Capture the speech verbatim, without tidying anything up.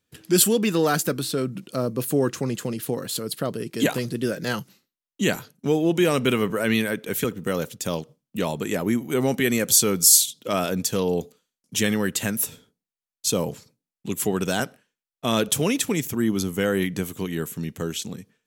This will be the last episode uh, before twenty twenty-four, so it's probably a good yeah. thing to do that now. Yeah. Well, we'll be on a bit of a, I mean, I, I feel like we barely have to tell y'all, but yeah, we there won't be any episodes uh, until January tenth. So look forward to that. Uh, twenty twenty-three was a very difficult year for me personally.